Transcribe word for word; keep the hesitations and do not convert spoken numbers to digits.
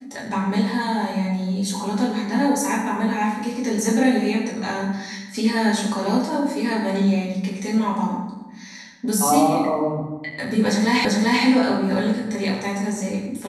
ت باعملها يعني شوكولاتة لوحدها، وساعات باعملها عارفة كيكة الزبرة اللي هي بتبقى فيها شوكولاتة وفيها فانيليا يعني كيكتين مع بعض. بُصّي اه اه بيبقى شكلها ح شكلها حلو أوي، هاقول لِك الطريقة بتاعتها إزاي